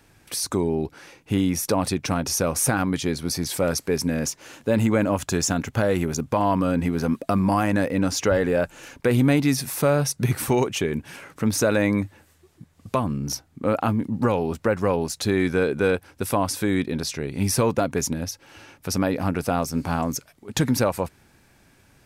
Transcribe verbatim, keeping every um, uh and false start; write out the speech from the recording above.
school. He started trying to sell sandwiches, was his first business. Then he went off to Saint-Tropez. He was a barman. He was a, a miner in Australia. But he made his first big fortune from selling buns, uh, um, rolls, bread rolls to the, the, the fast food industry. He sold that business for some eight hundred thousand pounds, took himself off